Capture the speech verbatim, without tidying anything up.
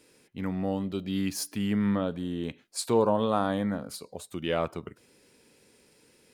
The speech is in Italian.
in un mondo di Steam, di store online, ho studiato perché